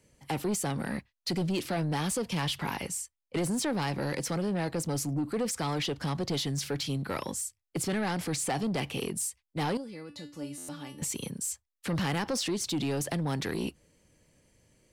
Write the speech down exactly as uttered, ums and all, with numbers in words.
every summer to compete for a massive cash prize. It isn't Survivor, it's one of America's most lucrative scholarship competitions for teen girls. It's been around for seven decades. Now you'll hear what took place behind the scenes. From Pineapple Street Studios and Wondery,